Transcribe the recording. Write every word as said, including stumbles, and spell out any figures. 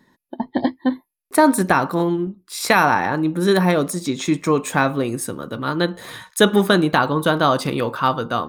这样子打工下来啊，你不是还有自己去做 traveling 什么的吗？那这部分你打工赚到的钱有 cover 到吗？